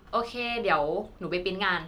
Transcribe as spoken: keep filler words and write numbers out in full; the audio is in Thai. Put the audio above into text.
โอเคเดี๋ยวหนูไปปริ้นงาน